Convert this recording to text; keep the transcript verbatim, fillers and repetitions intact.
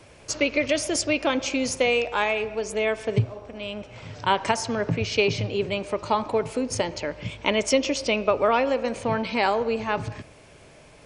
Speaker, just this week on Tuesday, I was there for the opening uh, customer appreciation evening for Concord Food Centre. And it's interesting, but where I live in Thornhill, we have